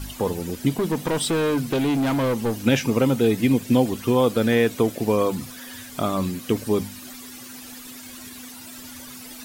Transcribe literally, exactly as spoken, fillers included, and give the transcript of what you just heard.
спорваме от никой. Въпрос е дали няма в днешно време да е един от многото, а да не е толкова, а, толкова